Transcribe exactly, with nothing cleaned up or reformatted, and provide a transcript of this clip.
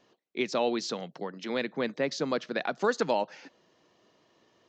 It's always so important. Joanna Quinn, thanks so much for that. First of all,